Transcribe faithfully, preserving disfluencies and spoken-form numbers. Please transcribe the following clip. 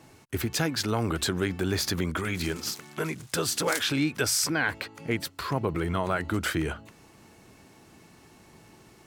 If it takes longer to read the list of ingredients than it does to actually eat the snack, it's probably not that good for you.